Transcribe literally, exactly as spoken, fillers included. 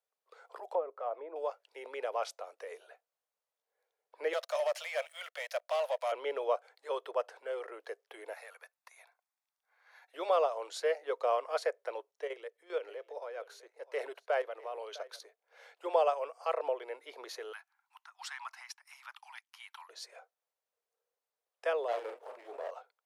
Rukoilkaa minua, niin minä vastaan teille. Ne, jotka ovat liian ylpeitä palvomaan minua, joutuvat nöyryytettyinä helvettiin. Jumala on se, joka on asettanut teille yön lepoajaksi ja tehnyt päivän valoisaksi. Jumala on armollinen ihmisille, mutta useimmat heistä eivät ole kiitollisia. Tällainen on Jumala.